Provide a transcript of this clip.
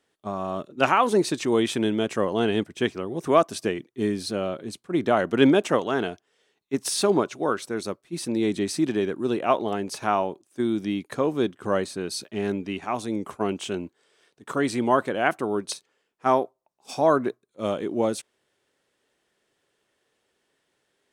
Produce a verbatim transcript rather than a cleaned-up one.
Uh, the housing situation in Metro Atlanta in particular, well, throughout the state, is uh, is pretty dire. But in Metro Atlanta, it's so much worse. There's a piece in the A J C today that really outlines how through the COVID crisis and the housing crunch and the crazy market afterwards, how hard uh, it was